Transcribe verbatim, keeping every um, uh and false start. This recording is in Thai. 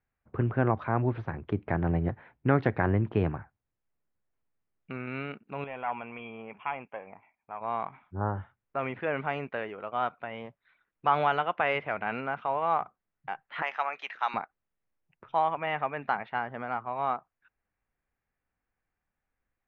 เพื่อนเพื่อนรอบข้างพูดภาษาอังกฤษกันอะไรเงี้ยนอกจากการเล่นเกมอ่ะอืมโรงเรียนเรามันมีภาคอินเตอร์ไงเราก็อ่าเรามีเพื่อนเป็นภาคอินเตอร์อยู่แล้วก็ไปบางวันแล้วก็ไปแถวนั้นแล้วเขาก็อ่ะไทยคำอังกฤษคำอ่ะพ่อแม่เขาเป็นต่างชาติใช่ไหมล่ะเขาก็